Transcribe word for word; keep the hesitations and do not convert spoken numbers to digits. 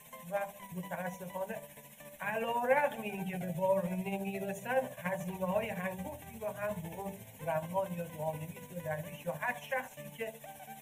و متاسفانه علیرغم اینکه به بار نمیرسن هزینه های هنگفتی رو هم به اون رمان یا دعانویس یا درویش یا هر شخصی که